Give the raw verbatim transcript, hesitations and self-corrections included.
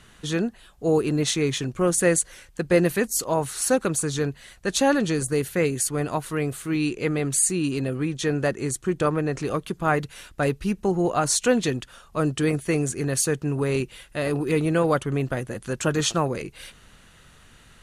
or initiation process, the benefits of circumcision, the challenges they face when offering free M M C in a region that is predominantly occupied by people who are stringent on doing things in a certain way. Uh, you know what we mean by that, the traditional way.